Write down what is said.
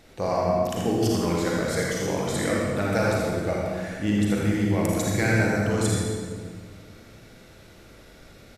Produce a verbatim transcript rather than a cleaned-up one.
uskonnollisia tai seksuaalisia. Nämä on tällaista, jotka ihmisten riivaa, mutta sitten käännetään toisin